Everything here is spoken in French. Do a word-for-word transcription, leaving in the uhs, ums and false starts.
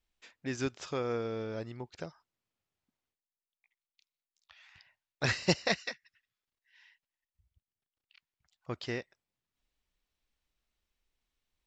Les autres euh, animaux que t'as? Ok.